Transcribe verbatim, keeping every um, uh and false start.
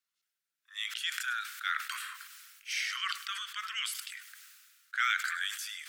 Никита Карпов. Чёртовы подростки. Как найти их?